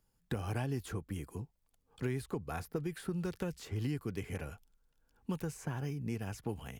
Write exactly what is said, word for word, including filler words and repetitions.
टहराले छोपिएको र यसको वास्तविक सुन्दरता छेलिएको देखेर म त साह्रै निराश पो भएँ।